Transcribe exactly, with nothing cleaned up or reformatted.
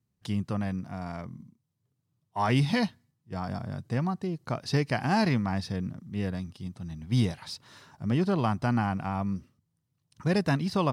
mielenkiintoinen ää, aihe ja, ja, ja tematiikka sekä äärimmäisen mielenkiintoinen vieras. Me jutellaan tänään, äm, vedetään isolla